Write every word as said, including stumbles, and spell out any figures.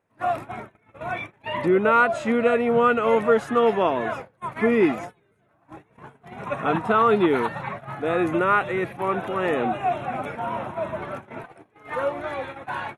Do not shoot anyone over snowballs. Please. I'm telling you, that is not a fun plan.